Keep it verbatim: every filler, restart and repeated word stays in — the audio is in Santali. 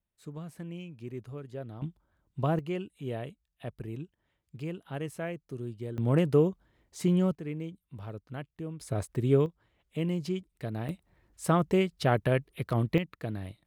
ᱥᱩᱵᱷᱟᱥᱤᱱᱤ ᱜᱤᱨᱤᱫᱷᱚᱨ ᱡᱟᱱᱟᱢ ᱵᱟᱨᱜᱮᱞ ᱮᱭᱟᱭ ᱮᱯᱨᱤᱞ ᱜᱮᱞᱟᱨᱮᱥᱟᱭ ᱛᱩᱨᱩᱭᱜᱮᱞ ᱢᱚᱲᱮ ᱫᱚ ᱥᱤᱧᱚᱛ ᱨᱤᱱᱤᱡ ᱵᱷᱟᱨᱚᱛᱱᱟᱴᱴᱚᱢ ᱥᱟᱥᱛᱨᱤᱭᱚ ᱮᱱᱮᱡᱤᱡ ᱠᱟᱱᱟᱭ ᱥᱟᱣᱛᱮ ᱪᱟᱨᱴᱟᱨᱰ ᱮᱠᱟᱣᱩᱱᱴᱮᱸᱴ ᱠᱟᱱᱟᱭ ᱾